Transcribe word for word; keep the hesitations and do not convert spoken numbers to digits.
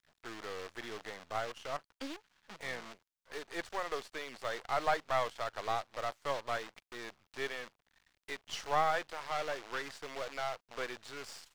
through the video game BioShock. Mm-hmm. And it, it's one of those things, like, I like BioShock a lot, but I felt like it didn't, it tried to highlight race and whatnot, but it just